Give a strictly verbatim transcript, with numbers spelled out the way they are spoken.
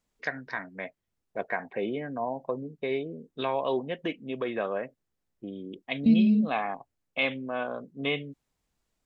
căng thẳng này và cảm thấy nó có những cái lo âu nhất định như bây giờ ấy, thì anh Ừ. nghĩ là em ờ, nên